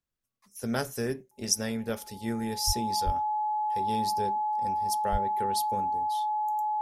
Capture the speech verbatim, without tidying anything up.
The method is named after Julius Caesar, who used it in his private correspondence.